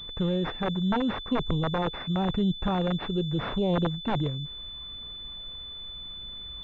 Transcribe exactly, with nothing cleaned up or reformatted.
Chris had no scruple about smiting tyrants with the sword of Gideon.